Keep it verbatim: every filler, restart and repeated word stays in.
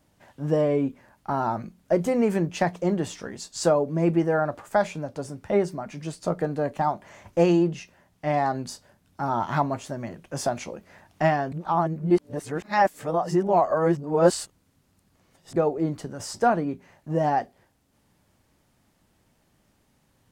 They, um, it didn't even check industries. So maybe they're in a profession that doesn't pay as much. It just took into account age and uh, how much they made, essentially. And on go into the study that